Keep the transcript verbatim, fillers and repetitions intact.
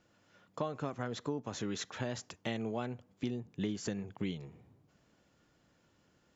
Concord Primary School, Pasir Ris Crest, and one Finlayson Green.